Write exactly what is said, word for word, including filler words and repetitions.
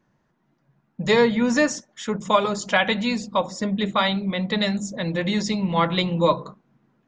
Their uses should follow strategies of simplifying maintenance and reducing modeling work.